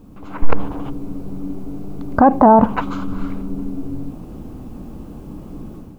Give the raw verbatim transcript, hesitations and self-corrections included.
Катар.